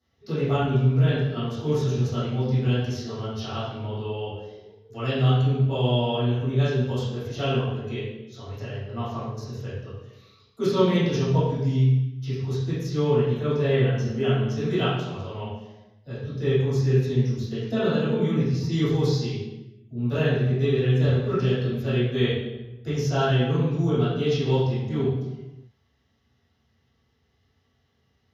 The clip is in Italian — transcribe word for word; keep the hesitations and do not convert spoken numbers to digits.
Tu nei panni di un brand, l'anno scorso ci sono stati molti brand che si sono lanciati in modo volendo anche un po' in alcuni casi un po' superficiale, ma perché sono i trend, no, fanno questo effetto. In questo momento c'è un po' più di circospezione, di cautela, mi servirà, non mi servirà, insomma sono, ehm, tutte considerazioni giuste. Il tema della community, se io fossi un brand che deve realizzare un progetto, mi farebbe pensare non due ma dieci volte in più.